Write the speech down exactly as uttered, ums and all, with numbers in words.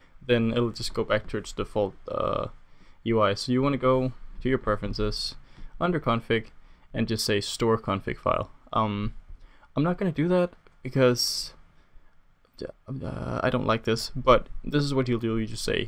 then it'll just go back to its default uh, U I. So you want to go to your preferences, under config, and just say store config file. Um, I'm not going to do that because uh, I don't like this, but this is what you'll do. You just say